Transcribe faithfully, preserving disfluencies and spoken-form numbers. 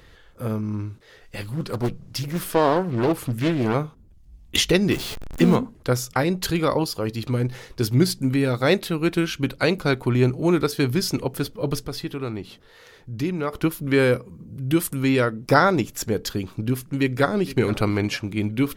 Ähm, ja gut, aber die Gefahr laufen wir ja ständig, immer, mhm. dass ein Trigger ausreicht. Ich meine, das müssten wir ja rein theoretisch mit einkalkulieren, ohne dass wir wissen, ob es, ob es passiert oder nicht. Demnach dürften wir, dürften wir ja gar nichts mehr trinken, dürften wir gar nicht mehr unter Menschen gehen, dürft,